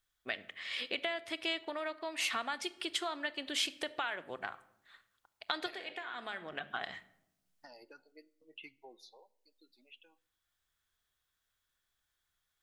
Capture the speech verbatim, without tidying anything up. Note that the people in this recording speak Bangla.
এটা থেকে কোনো রকম সামাজিক কিছু আমরা কিন্তু শিখতে পারবো না, অন্তত এটা আমার মনে হয়। হ্যাঁ, এটা তুমি তুমি ঠিক বলছো, কিন্তু জিনিসটা